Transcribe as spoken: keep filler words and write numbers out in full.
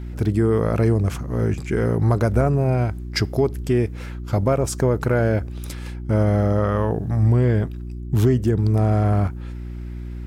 районов Магадана, Чукотки, Хабаровского края. Мы выйдем на